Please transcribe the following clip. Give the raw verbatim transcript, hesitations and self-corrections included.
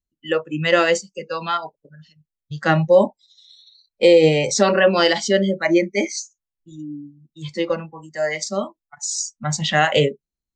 lo primero a veces que toma, o por lo menos en mi campo, eh, son remodelaciones de parientes, y, y estoy con un poquito de eso, más, más allá, eh,